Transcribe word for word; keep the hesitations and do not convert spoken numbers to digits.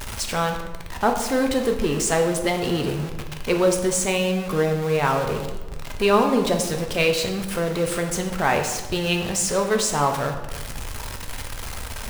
Strawn. Up through to the piece I was then eating, it was the same grim reality. The only justification for a difference in price being a silver salver.